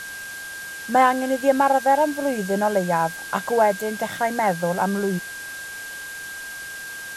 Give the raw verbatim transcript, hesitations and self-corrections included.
Mae angen iddi ymarfer am flwyddyn o leiaf ac wedyn dechrau meddwl am lwyddo.